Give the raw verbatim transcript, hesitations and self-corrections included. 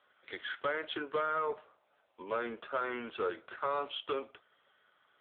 expansion valve maintains a constant